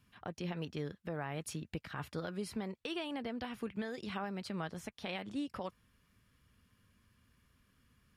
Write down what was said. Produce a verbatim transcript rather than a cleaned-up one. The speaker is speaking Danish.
Og det har mediet Variety bekræftet. Og hvis man ikke er en af dem, der har fulgt med i How I Met Your Mother, så kan jeg lige kort